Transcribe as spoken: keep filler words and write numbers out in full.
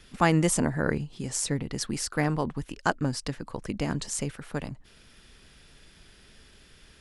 "Find this in a hurry," he asserted as we scrambled with the utmost difficulty down to safer footing.